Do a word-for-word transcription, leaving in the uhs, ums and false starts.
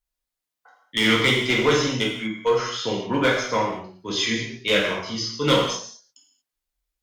Les localités voisines les plus proches sont Bluebergstown au sud et Atlantis au nord-est.